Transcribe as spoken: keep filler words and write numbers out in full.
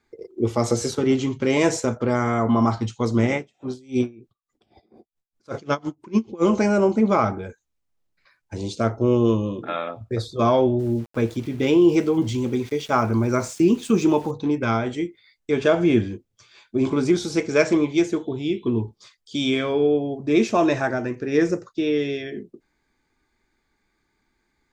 Eu faço assessoria de imprensa para uma marca de cosméticos e só que lá, por enquanto, ainda não tem vaga. A gente está com o pessoal, com a equipe bem redondinha, bem fechada, mas assim que surgir uma oportunidade, eu te aviso. Inclusive, se você quiser, você me envia seu currículo, que eu deixo lá no R H da empresa, porque